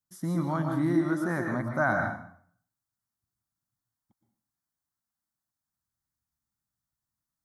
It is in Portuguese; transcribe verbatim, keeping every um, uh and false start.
Sim, bom dia. E você, como é que tá?